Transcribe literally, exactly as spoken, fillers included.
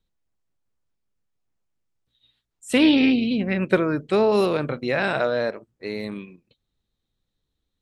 Sí, dentro de todo, en realidad, a ver, em,